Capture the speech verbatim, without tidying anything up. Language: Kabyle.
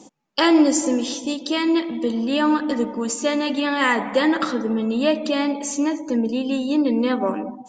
Ad nesmekti kan belli deg ussan-agi iɛeddan xedmen yakan snat temliliyin-nniḍen.